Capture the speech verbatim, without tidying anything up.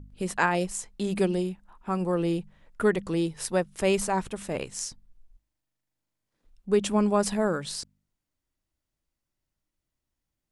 His eyes eagerly, hungrily, critically swept face after face. Which one was hers?